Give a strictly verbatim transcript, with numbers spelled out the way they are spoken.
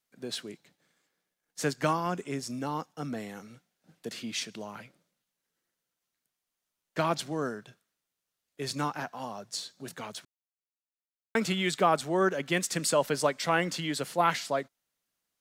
this week. It says, God is not a man that he should lie. God's word is not at odds with God's word. Trying to use God's word against himself is like trying to use a flashlight